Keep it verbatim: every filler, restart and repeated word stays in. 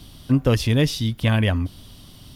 就是咧时行念。